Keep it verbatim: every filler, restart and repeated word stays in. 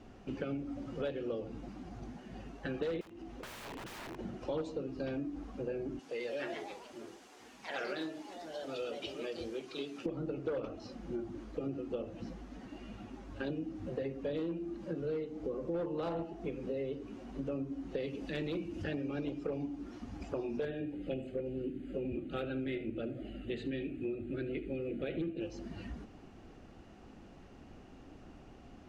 become very low. And they, most of them, then pay rent. A rent, uh, maybe weekly, two hundred dollars. two hundred dollars. And they pay rate for all life if they don't take any any money from from bank and from from other men, but this men want money only by interest.